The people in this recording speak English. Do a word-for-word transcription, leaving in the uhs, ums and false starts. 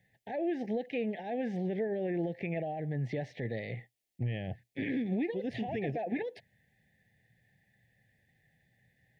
I was looking, I was literally looking at Ottomans yesterday. Yeah. we don't well, talk about, is, we don't